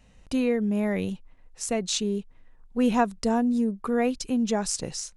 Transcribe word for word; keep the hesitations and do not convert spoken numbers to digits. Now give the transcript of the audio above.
"Dear Mary," said she, "we have done you great injustice.